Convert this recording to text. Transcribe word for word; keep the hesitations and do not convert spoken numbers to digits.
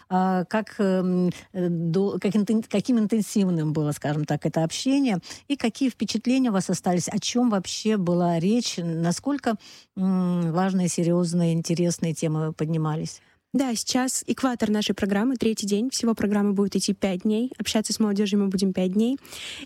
как, каким интенсивным было, скажем так, это общение, и какие впечатления у вас остались, о чем вообще была речь, насколько важные, серьезные, интересные темы поднимались? Да, сейчас экватор нашей программы, третий день. Всего программа будет идти пять дней. Общаться с молодежью мы будем пять дней.